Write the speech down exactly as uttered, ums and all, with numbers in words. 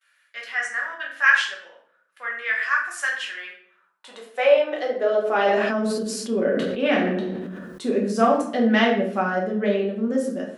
It has now been fashionable, for near half a century, to defame and vilify the house of Stuart, and to exalt and magnify the reign of Elizabeth.